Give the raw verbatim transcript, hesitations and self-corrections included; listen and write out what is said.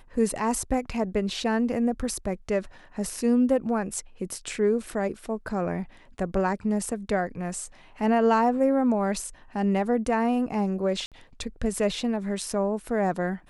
whose aspect had been shunned in the perspective, assumed at once its true frightful color, the blackness of darkness, and a lively remorse, a never-dying anguish, took possession of her soul forever.